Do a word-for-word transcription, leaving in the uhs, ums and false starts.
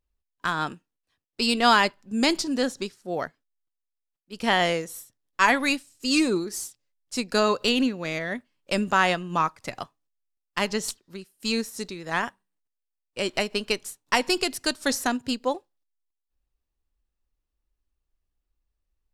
Um, but you know, I mentioned this before because I refuse to go anywhere and buy a mocktail. I just refuse to do that. I, I think it's I think it's good for some people.